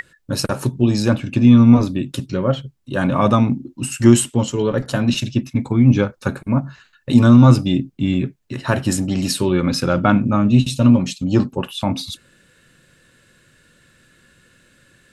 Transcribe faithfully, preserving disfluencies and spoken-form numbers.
Mesela futbolu izleyen Türkiye'de inanılmaz bir kitle var. Yani adam göğüs sponsor olarak kendi şirketini koyunca takıma e, inanılmaz bir e, herkesin bilgisi oluyor mesela. Ben daha önce hiç tanımamıştım. Yılport Samsun